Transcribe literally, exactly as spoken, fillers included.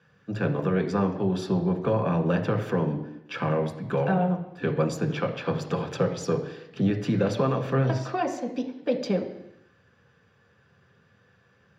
To another example, so we've got a letter from Charles de Gaulle oh. to Winston Churchill's daughter. So can you tee this one up for us? Of course, I'd be happy to.